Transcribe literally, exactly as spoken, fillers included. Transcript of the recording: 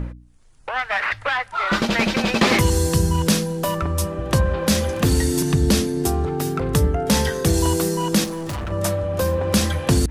All that scratching is making me itch.